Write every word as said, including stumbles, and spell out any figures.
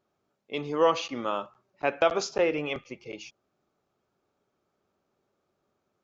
in Hiroshima had devastating implications.